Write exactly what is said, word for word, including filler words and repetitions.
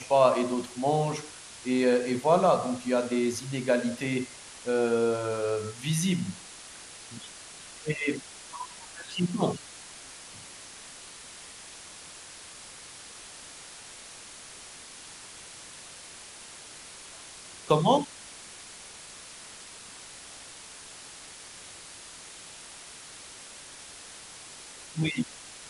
pas et d'autres mangent. Et, euh, et voilà, donc il y a des inégalités euh, visibles. Et progressivement, comment? Oui.